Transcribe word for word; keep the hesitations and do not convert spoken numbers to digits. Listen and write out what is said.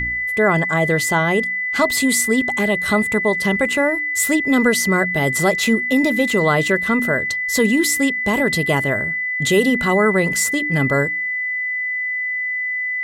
on either side helps you sleep at a comfortable temperature, Sleep Number smart beds let you individualize your comfort so you sleep better together. J D Power ranks Sleep Number